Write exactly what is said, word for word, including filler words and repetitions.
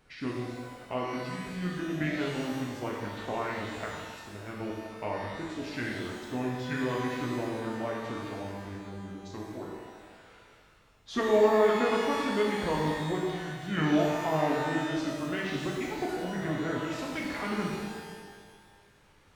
Sure. Uh, the G P U is going to be handling things like your triangle path. It's going to handle uh, the pixel shader. It's going to uh, make sure that all of your lights are dominated and so forth. So uh, now the question then becomes, what do you do uh, with this information? But even before we go there, there's something kind of